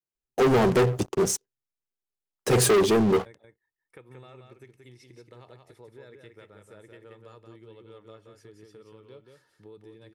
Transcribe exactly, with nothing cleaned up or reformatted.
O muhabbet bitmesin. Tek söyleyeceğim bu. Kadınlar bir tık ilişkide daha aktif olabilir erkeklerden. Erkeklerden daha duygu olabiliyor, daha çok söyleyecek şeyler olabiliyor. Bu dediğine